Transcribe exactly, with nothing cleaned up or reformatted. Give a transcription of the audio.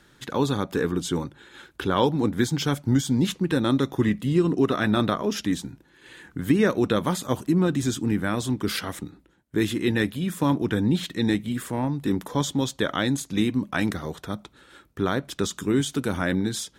außerhalb der Evolution. Glauben und Wissenschaft müssen nicht miteinander kollidieren oder einander ausschließen. Wer oder was auch immer dieses Universum geschaffen, welche Energieform oder Nicht-Energieform dem Kosmos, der einst Leben eingehaucht hat, bleibt das größte Geheimnis,